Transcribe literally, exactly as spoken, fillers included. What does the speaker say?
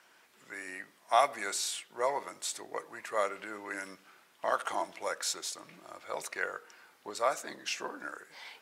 the obvious relevance to what we try to do in our complex system of healthcare was, I think, extraordinary.